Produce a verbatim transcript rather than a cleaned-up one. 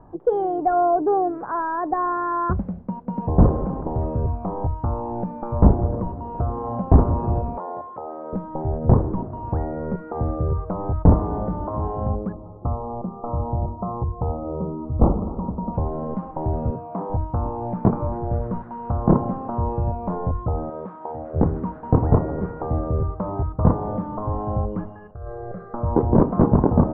Hidodum ada.